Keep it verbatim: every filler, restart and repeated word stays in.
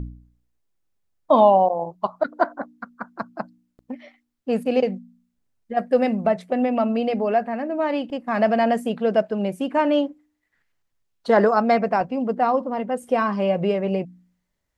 ओ इसीलिए जब तुम्हें बचपन में मम्मी ने बोला था ना तुम्हारी कि खाना बनाना सीख लो, तब तुमने सीखा नहीं। चलो अब मैं बताती हूँ, बताओ तुम्हारे पास क्या है अभी अवेलेबल।